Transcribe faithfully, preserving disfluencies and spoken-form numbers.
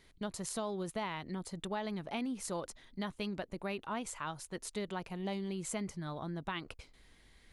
Not a soul was there, not a dwelling of any sort, nothing but the great ice house that stood like a lonely sentinel on the bank.